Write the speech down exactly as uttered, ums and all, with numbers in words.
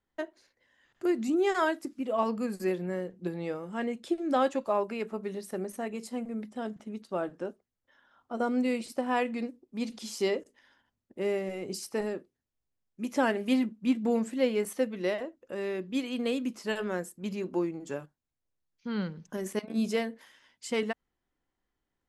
Böyle dünya artık bir algı üzerine dönüyor. Hani kim daha çok algı yapabilirse. Mesela geçen gün bir tane tweet vardı. Adam diyor işte her gün bir kişi e, işte bir tane bir bir bonfile yese bile e, bir ineği bitiremez bir yıl boyunca. Hmm. Hani sen yiyeceğin şeyler